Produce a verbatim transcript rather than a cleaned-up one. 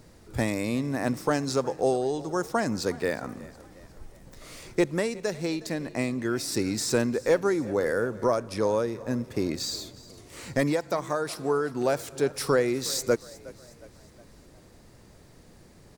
Pain and friends of old were friends again. It made the hate and anger cease, and everywhere brought joy and peace. And yet the harsh word left a trace. The